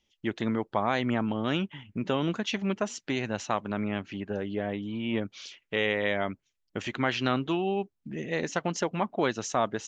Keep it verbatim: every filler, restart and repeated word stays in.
E eu tenho meu pai, minha mãe, então eu nunca tive muitas perdas, sabe, na minha vida. E aí, é, eu fico imaginando, é, se acontecer alguma coisa, sabe?